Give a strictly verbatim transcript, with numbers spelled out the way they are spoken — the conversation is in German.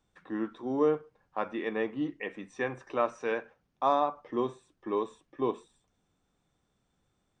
Kühltruhe hat die Energieeffizienzklasse A plus plus plus.